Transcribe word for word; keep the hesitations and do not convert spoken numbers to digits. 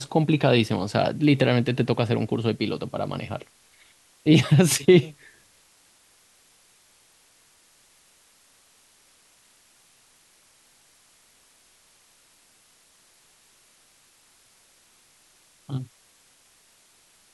complicadísimo. O sea, literalmente te toca hacer un curso de piloto para manejarlo. Y así.